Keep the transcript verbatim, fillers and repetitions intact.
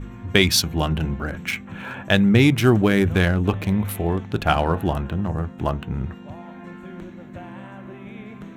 base of London Bridge and made your way there looking for the Tower of London or London